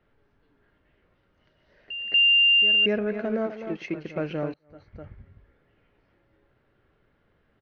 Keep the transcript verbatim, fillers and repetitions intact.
Первый канал включите, пожалуйста.